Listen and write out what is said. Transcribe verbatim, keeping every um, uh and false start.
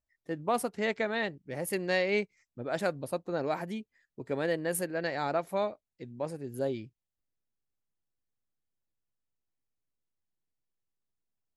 تتبسط هي كمان، بحيث انها ايه، ما بقاش اتبسطت انا لوحدي، وكمان الناس اللي انا اعرفها اتبسطت زيي.